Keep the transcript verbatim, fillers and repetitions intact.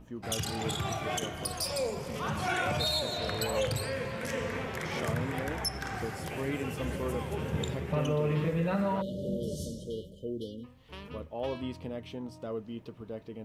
If you guys really pick this up, like, shine there, so it's sprayed in some sort of some sort of coating. But all of these connections, that would be to protect against